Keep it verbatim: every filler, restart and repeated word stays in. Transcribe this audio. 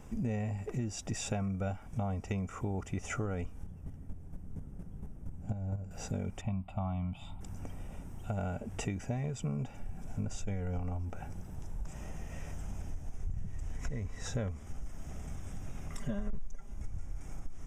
There is December nineteen forty-three. Uh, so ten times uh, two thousand and a serial number. Okay, so um,